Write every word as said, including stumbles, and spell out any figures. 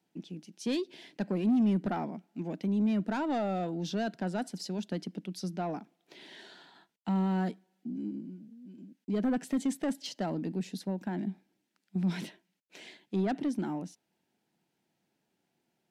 детей, такой, я не имею права. Вот, я не имею права уже отказаться от всего, что я типа тут создала. А, я тогда, кстати, из тест читала «Бегущую с волками». Вот. И я призналась.